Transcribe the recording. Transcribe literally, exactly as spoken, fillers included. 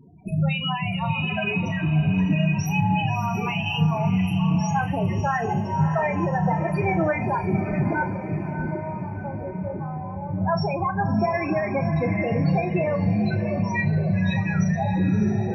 Explain my um, uh, my angle. Okay, sorry. Sorry to interrupt that. Let's get into workshop. Okay, have a better year next year, Katie. Thank you.